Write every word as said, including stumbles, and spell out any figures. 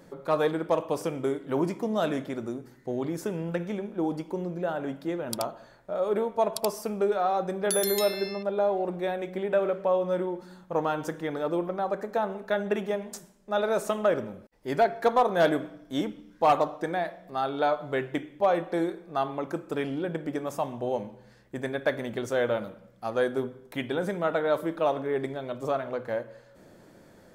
കഥയിലൊരു purpose ഉണ്ട്, ലോജിക്കൊന്നും ആലോചിക്കരുത്. Police ഉണ്ടെങ്കിലും ലോജിക്കൊന്നും ഇതിൽ ആലോചിക്കേ വേണ്ട. ഒരു പർപ്പസ് ഉണ്ട്, അതിൻ്റെ ഇടയിൽ വരുന്ന നല്ല ഓർഗാനിക്കലി ഡെവലപ്പ് ആവുന്ന ഒരു റൊമാൻസ് ഒക്കെയാണ്. അതുകൊണ്ട് തന്നെ അതൊക്കെ കണ്ടിരിക്കാൻ നല്ല രസമുണ്ടായിരുന്നു. ഇതൊക്കെ പറഞ്ഞാലും ഈ പടത്തിനെ നല്ല വെടിപ്പായിട്ട് നമ്മൾക്ക് ത്രില്ലടിപ്പിക്കുന്ന സംഭവം ഇതിൻ്റെ ടെക്നിക്കൽ സൈഡാണ്. അതായത് കിടിലൻ സിനിമാറ്റോഗ്രാഫി, കളർ ഗ്രേഡിങ്, അങ്ങനത്തെ സാധനങ്ങളൊക്കെ